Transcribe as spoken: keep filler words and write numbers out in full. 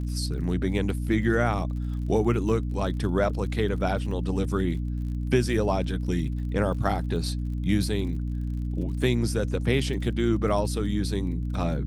myths, and we began to figure out what would it look like to replicate a vaginal delivery physiologically in our practice using things that the patient could do, but also using uh,